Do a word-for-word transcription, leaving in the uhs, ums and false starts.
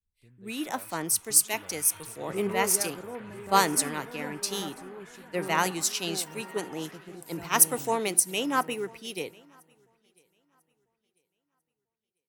Read a fund's prospectus before investing. Funds are not guaranteed. Their values change frequently, and past performance may not be repeated.